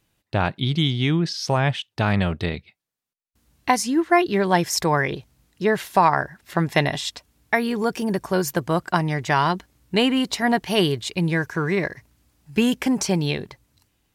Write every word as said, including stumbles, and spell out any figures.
dot e d u slash dino dig. As you write your life story, you're far from finished. Are you looking to close the book on your job? Maybe turn a page in your career? Be continued